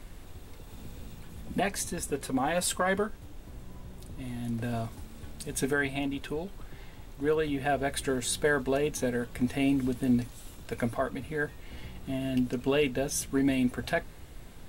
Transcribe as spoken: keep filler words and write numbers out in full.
Next is the Tamiya Scriber, and uh, it's a very handy tool. Really, you have extra spare blades that are contained within the, the compartment here, and the blade does remain protect,